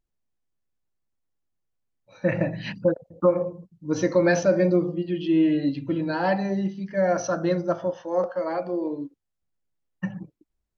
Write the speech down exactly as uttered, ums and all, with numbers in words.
Você começa vendo vídeo de, de culinária e fica sabendo da fofoca lá do.